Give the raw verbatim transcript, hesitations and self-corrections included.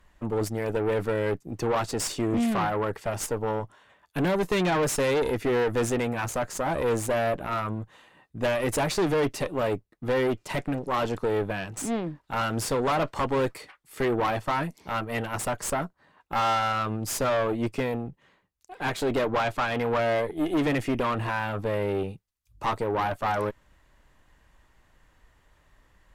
near the river to watch this huge mm. firework festival. Another thing I would say if you're visiting Asakusa is that um, that it's actually very te- like very technologically advanced. Mm. Um, so a lot of public free Wi-Fi um, in Asakusa. Um, so you can actually get Wi-Fi anywhere, e- even if you don't have a pocket Wi-Fi.